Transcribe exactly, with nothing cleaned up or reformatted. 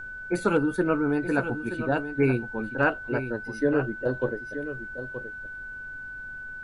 Esto reduce enormemente Esto la complejidad de encontrar la transición orbital correcta.